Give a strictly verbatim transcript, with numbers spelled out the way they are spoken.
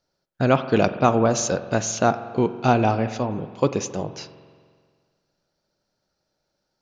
Alors que la paroisse passa au à la Réforme protestante.